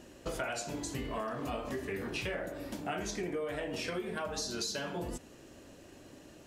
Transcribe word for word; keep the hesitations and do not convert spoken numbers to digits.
Fasten the arm of your favorite chair. I'm just going to go ahead and show you how this is assembled.